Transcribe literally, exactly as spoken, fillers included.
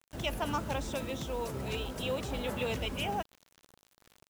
Я сама хорошо вяжу и очень люблю это дело.